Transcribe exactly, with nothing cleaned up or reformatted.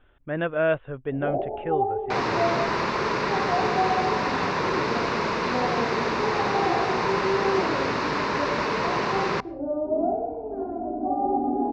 Men of Earth have been known to kill the thief.